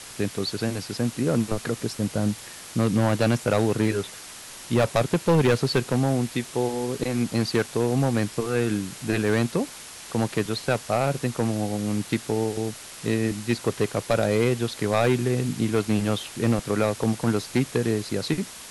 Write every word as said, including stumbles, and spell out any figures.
Entonces en ese sentido no creo que estén tan, no, no vayan a estar aburridos. Y aparte podrías hacer como un tipo en, en cierto momento del, del evento, como que ellos se aparten, como un tipo eh, discoteca para ellos, que bailen, y los niños en otro lado como con los títeres y así.